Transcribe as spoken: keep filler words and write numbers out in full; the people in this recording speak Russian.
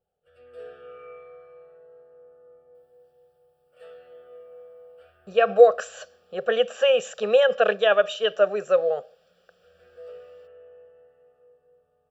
Я бокс, я полицейский, ментор я вообще-то вызову.